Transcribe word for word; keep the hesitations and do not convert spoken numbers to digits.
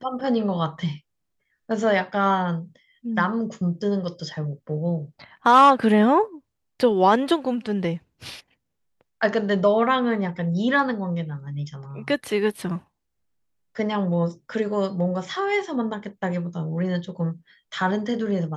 한 편인 것 같아. 그래서 약간 음. 남 굶뜨는 것도 잘 못 보고. 아, 그래요? 저 완전 꿈뜬데. 아, 근데 너랑은 약간 일하는 관계는 아니잖아. 그치, 그쵸. 그냥 뭐, 그리고 뭔가 사회에서 만났겠다기보다 우리는 조금 다른 테두리에서